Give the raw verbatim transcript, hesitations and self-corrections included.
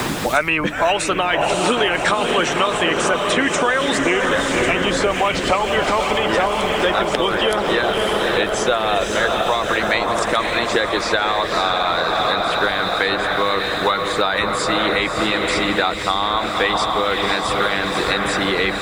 Well, I mean, Austin and I really accomplished nothing except two trails, dude. Thank you so much. Tell them your company. Tell them they can book you. Yeah, it's uh, American Property Maintenance Company. Check us out. Uh, Instagram, Facebook, website, N C A P M C dot com. Facebook and Instagram, N C A P M C.